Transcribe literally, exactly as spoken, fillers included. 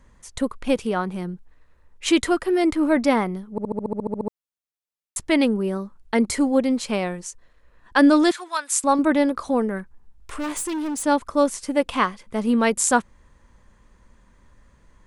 took pity on him. She took him into her den, spinning wheel, and two wooden chairs, and the little one slumbered in a corner, pressing himself close to the cat that he might suffer.